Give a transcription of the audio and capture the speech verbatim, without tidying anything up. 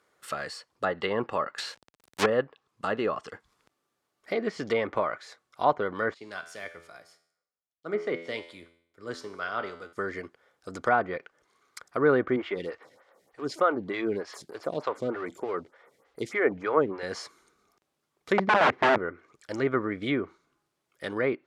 Sacrifice by Dan Parks. Read by the author. Hey, this is Dan Parks, author of Mercy Not Sacrifice. Let me say thank you for listening to my audiobook version of the project. I really appreciate it. It was fun to do, and it's it's also fun to record. If you're enjoying this, please do me a favor and leave a review and rate